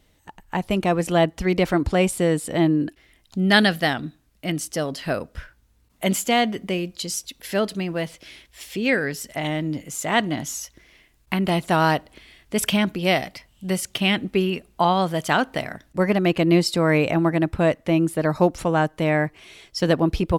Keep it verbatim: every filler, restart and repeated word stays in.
I think I was led three different places, and none of them instilled hope. Instead, they just filled me with fears and sadness. And I thought, this can't be it. This can't be all that's out there. We're going to make a news story, and we're going to put things that are hopeful out there so that when people